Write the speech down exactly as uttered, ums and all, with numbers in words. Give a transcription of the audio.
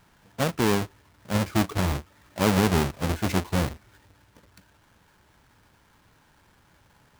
Outdoor and True Calm are weather an official claim.